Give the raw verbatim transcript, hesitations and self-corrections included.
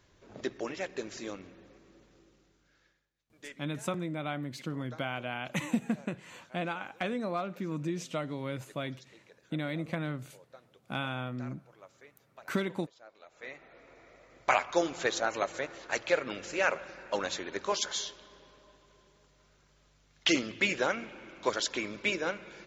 de poner atención. And it's something that I'm extremely bad at. And I, I think a lot of people do struggle with, like, you know, any kind of um, critical... Para confesar la fe hay que renunciar a una serie de cosas que impidan, cosas que impidan